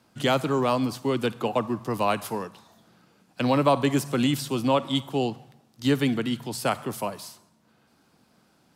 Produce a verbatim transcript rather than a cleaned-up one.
gathered around this word that God would provide for it. And one of our biggest beliefs was not equal giving, but equal sacrifice.